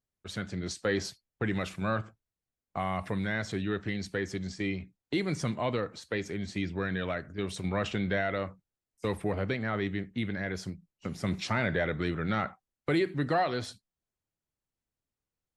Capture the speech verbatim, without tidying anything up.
percent into space, pretty much from Earth. Uh, from NASA, European Space Agency, even some other space agencies were in there, like there was some Russian data, so forth. I think now they've even, even added some, some, some China data, believe it or not. But it, regardless,